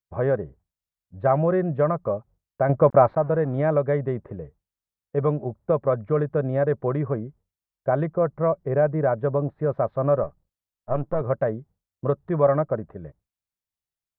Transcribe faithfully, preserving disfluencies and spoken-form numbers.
ଭୟରେ ଜାମୋରିନ୍ ଜଣକ ତାଙ୍କ ପ୍ରାସାଦରେ ନିଆଁ ଲଗାଇ ଦେଇଥିଲେ ଏବଂ ଉକ୍ତ ପ୍ରଜ୍ୱଳିତ ନିଆଁରେ ପୋଡ଼ି ହୋଇ କାଲିକଟର ଏରାଦୀ ରାଜବଂଶୀୟ ଶାସନର ଅନ୍ତ ଘଟାଇ ମୃତ୍ୟୁବରଣ କରିଥିଲେ।